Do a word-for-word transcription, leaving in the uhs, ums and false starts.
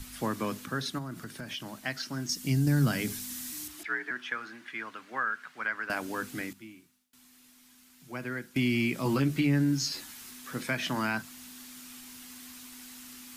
for both personal and professional excellence in their life through their chosen field of work, whatever that work may be. Whether it be Olympians, professional athletes,